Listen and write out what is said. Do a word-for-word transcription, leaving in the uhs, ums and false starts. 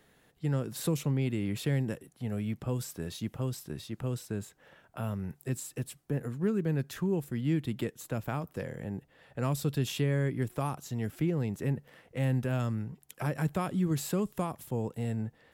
you know, social media, you're sharing that, you know, you post this, you post this, you post this. Um, it's, it's been really been a tool for you to get stuff out there and, and also to share your thoughts and your feelings. And, and, um, I, I thought you were so thoughtful in